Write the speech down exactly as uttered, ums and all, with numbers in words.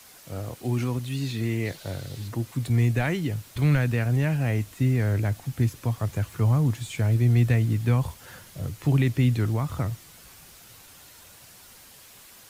Euh, aujourd'hui, j'ai euh, beaucoup de médailles, dont la dernière a été euh, la Coupe Espoir Interflora, où je suis arrivé médaillé d'or euh, pour les Pays de Loire.